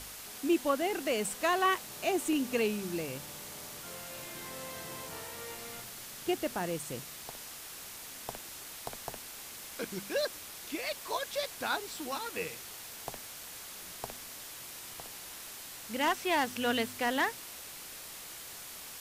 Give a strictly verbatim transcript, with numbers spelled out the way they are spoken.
Mi poder de escala es increíble. ¿Qué te parece? ¡Qué coche tan suave! Gracias, Lola Escala.